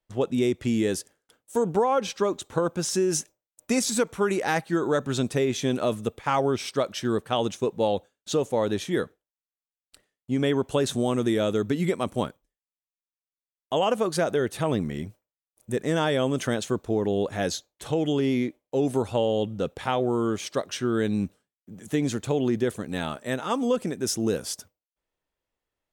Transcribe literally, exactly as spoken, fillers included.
what the A P is. For broad strokes purposes, this is a pretty accurate representation of the power structure of college football so far this year. You may replace one or the other, but you get my point. A lot of folks out there are telling me that N I L and the transfer portal has totally overhauled the power structure and things are totally different now. And I'm looking at this list